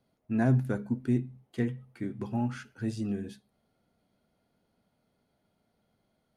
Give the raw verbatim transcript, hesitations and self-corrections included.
Nab va couper quelques branches résineuses.